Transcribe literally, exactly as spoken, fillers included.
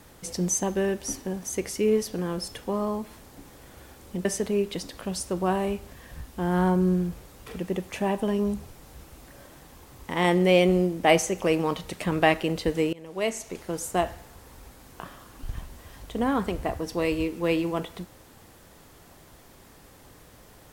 Based in the suburbs for six years when I was twelve. University just across the way. Um, did a bit of travelling. And then basically wanted to come back into the inner west because that, I don't know, I think that was where you where you wanted to